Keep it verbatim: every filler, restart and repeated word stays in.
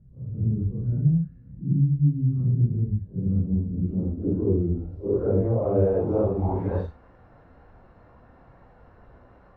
spotkania i koncentruje się tutaj bardzo mocno już na tylko spotkaniu, ale zawodnik wygrać.